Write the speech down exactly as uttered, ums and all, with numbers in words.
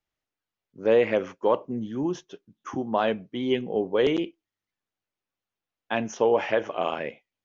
They have gotten used to my being away, and so have I.